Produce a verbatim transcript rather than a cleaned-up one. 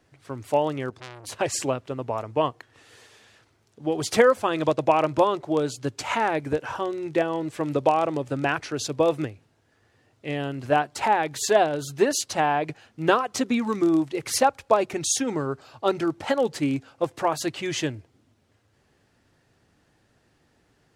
from falling airplanes, I slept on the bottom bunk. What was terrifying about the bottom bunk was the tag that hung down from the bottom of the mattress above me. And that tag says, "This tag not to be removed except by consumer under penalty of prosecution."